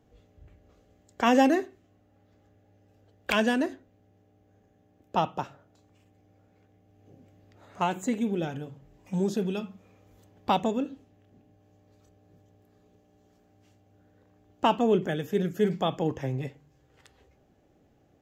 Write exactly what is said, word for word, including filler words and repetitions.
कहाँ जाना है? कहाँ जाना है? पापा। हाथ से क्यों बुला रहे हो? मुंह से बुलाओ। पापा बोल, पापा बोल पहले, फिर फिर पापा उठाएंगे।